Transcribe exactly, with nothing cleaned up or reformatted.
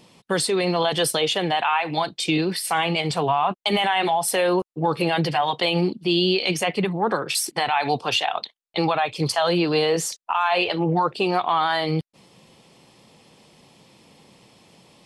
pursuing the legislation that I want to sign into law. And then I am also working on developing the executive orders that I will push out. And what I can tell you is I am working on